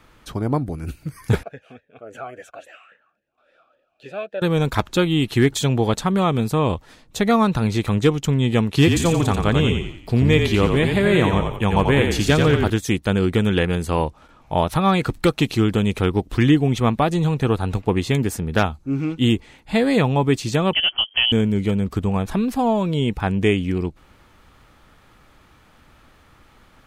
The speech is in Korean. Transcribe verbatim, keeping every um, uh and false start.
손해만 보는 그런 상황이 됐을 것 같아요. 기사에 따르면 갑자기 기획재정부가 참여하면서 최경환 당시 경제부총리 겸 기획재정부 장관이 국내 기업의 해외 영업, 영업에 지장을 받을 수 있다는 의견을 내면서 어, 상황이 급격히 기울더니 결국 분리공시만 빠진 형태로 단통법이 시행됐습니다. 음흠. 이 해외 영업에 지장을 받는 의견은 그동안 삼성이 반대 이유로